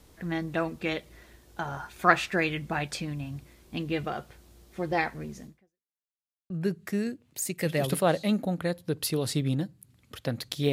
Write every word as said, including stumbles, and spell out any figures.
And then don't get uh, frustrated by tuning and give up for that reason. De que psicodélicos? Estou a falar em concreto da psilocibina, portanto, que é